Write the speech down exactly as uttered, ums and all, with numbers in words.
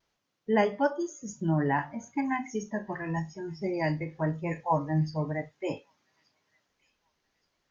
La hipótesis nula es que no exista correlación serial de cualquier orden sobre "P".